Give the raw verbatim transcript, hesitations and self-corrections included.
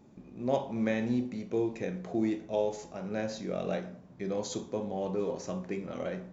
not many people can pull it off unless you are like you know supermodel or something lah right